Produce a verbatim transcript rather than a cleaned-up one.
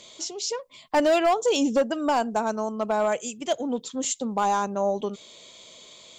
Çalışmışım. Hani öyle olunca izledim ben de hani onunla beraber. Bir de unutmuştum bayağı ne olduğunu.